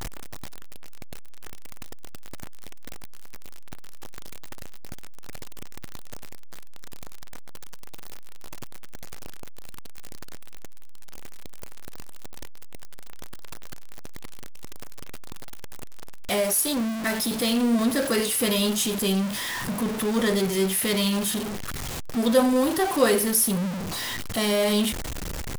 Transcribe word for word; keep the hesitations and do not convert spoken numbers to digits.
É, sim, aqui tem muita coisa diferente, tem a cultura deles é diferente, muda muita coisa, assim. É, a gente